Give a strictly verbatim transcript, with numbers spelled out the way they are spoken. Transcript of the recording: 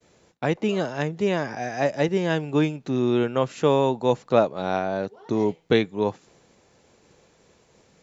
I think I think I I I think I'm going to North Shore Golf Club uh to play golf.